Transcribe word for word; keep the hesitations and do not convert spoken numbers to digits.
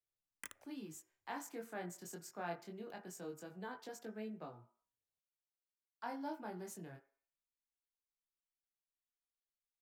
Please, ask your friends to subscribe to new episodes of Not Just a Rainbow. I love my listener.